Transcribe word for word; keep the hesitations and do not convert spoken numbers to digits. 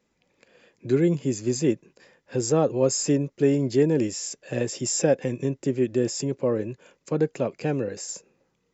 During his visit, Hazard was seen playing journalist as he sat and interviewed the Singaporean for the club cameras